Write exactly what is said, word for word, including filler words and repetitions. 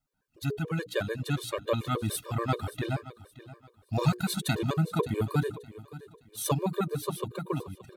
ଯେତେବେଳେ ଚ୍ୟାଲେଞ୍ଜର ସଟଲର ବିସ୍ଫୋରଣ ଘଟିଲା, ମହାକାଶଚାରୀମାନଙ୍କ ବିୟୋଗରେ ସମଗ୍ର ଦେଶ ଶୋକାକୁଳ ହୋଇଥିଲା।